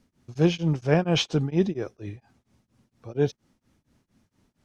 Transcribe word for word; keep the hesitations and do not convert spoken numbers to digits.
The vision vanished immediately, but it